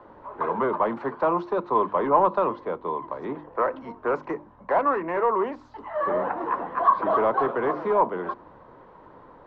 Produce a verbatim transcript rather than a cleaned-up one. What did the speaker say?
Pero, hombre, va a infectar usted a todo el país, va a matar usted a todo el país. Pero, y, pero es que gano dinero, Luis. Sí, sí, pero ¿a qué precio? Pero...